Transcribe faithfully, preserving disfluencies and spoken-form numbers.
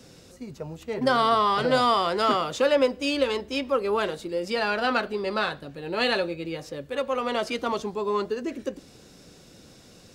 Sí, chamullero. No, no, no. Yo le mentí, le mentí porque, bueno, si le decía la verdad, Martín me mata. Pero no era lo que quería hacer. Pero por lo menos así estamos un poco contentos.